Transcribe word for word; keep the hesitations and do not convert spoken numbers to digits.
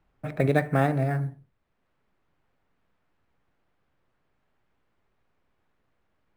محتاجينك معانا يعني.